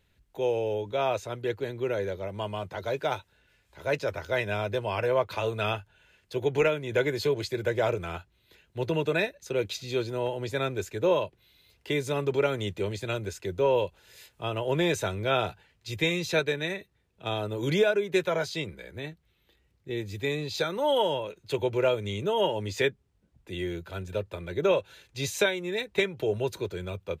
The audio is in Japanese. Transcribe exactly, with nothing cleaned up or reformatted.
個がさんびゃくえんぐらいだから、まあまあ高いか。高いっちゃ高いな。でもあれは買うな。チョコブラウニーだけで勝負してるだけあるな。もともとね、それは吉祥寺のお店なんですけど、ケーズ&ブラウニーっていうお店なんですけど、あの、お姉さんが自転車でね、あの、売り歩いてたらしいんだよね。で、自転車のチョコブラウニーのお店っていう感じだったんだけど、実際にね、店舗を持つことになったっ